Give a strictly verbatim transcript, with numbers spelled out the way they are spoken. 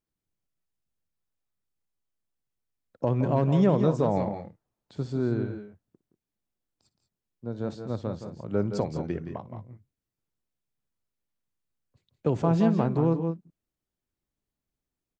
哦，你哦，你有那种就是那叫那算什么人种的脸盲？欸我发现蛮多